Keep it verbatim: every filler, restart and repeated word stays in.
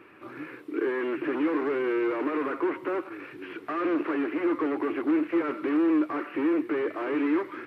el señor eh, Amaro da Costa han fallecido como consecuencia de un accidente aéreo